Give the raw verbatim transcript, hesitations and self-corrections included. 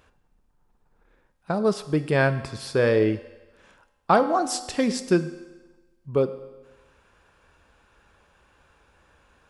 Alice began to say, "I once tasted, but..."